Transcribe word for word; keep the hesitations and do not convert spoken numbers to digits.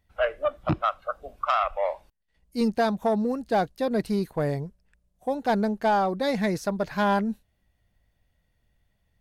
ได้เงินสำนักสักคุ้มค่าบ่อิงตามข้อมูลจากเจ้าหน้าที่แขวงโครงการดังกล่าวได้ให้สัมปทาน